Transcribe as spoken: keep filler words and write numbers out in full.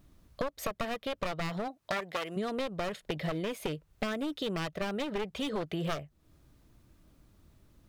उपसतह के प्रवाहों और गर्मियों में बर्फ पिघलने से पानी की मात्रा में वृद्धि होती है।